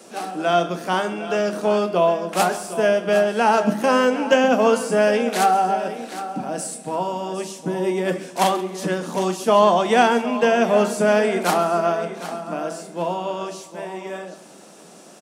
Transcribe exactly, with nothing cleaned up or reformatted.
لبخند خدا بسته به لبخند حسین پس باش به آنچه خوشایند حسین پس باش به